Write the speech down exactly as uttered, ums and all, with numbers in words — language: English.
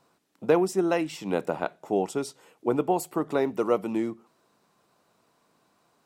There was elation at the headquarters when the boss proclaimed the revenue